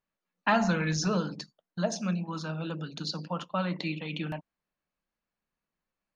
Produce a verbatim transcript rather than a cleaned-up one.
As a result, less money was available to support quality radio networks.